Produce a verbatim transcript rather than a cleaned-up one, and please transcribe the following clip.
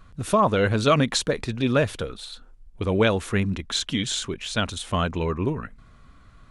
The father has unexpectedly left us, with a well-framed excuse which satisfied Lord Loring.